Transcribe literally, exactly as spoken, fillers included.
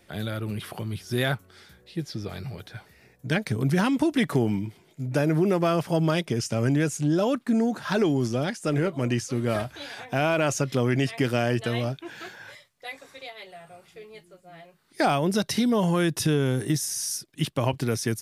Einladung. Ich freue mich sehr, hier zu sein heute. Danke. Und wir haben Publikum. Deine wunderbare Frau Maike ist da. Wenn du jetzt laut genug Hallo sagst, dann hört man dich sogar. Ja, das hat, glaube ich, nicht gereicht. Aber danke für die Einladung. Schön, hier zu sein. Ja, unser Thema heute ist, ich behaupte das jetzt